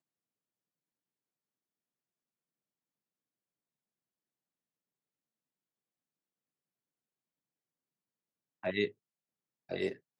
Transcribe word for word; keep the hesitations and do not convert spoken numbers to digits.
حقيقي، حقيقي.